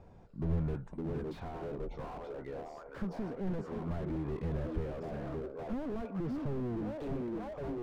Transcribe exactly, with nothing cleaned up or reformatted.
The when the, the, when the child drops, I guess. Cause it's in a, it might be the N F L sound. I don't like this whole